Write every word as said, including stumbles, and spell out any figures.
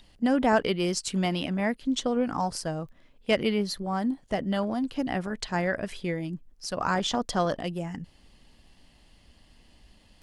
No doubt it is to many American children also, yet it is one that no one can ever tire of hearing, so I shall tell it again.